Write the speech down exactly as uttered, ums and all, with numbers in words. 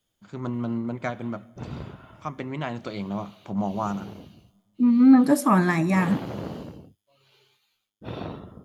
คือมันมันมันกลายเป็นแบบความเป็นวินัยในตัวเองแล้วอะผมมองว่านะ อืมมันก็สอนหลายอย่าง